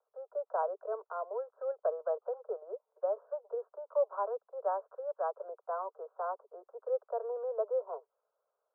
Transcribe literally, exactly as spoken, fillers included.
के कार्यक्रम आमूल-चूल परिवर्तन के लिए वैश्विक दृष्टि को भारत की राष्ट्रीय प्राथमिकताओं के साथ एकीकृत करने में लगे हैं।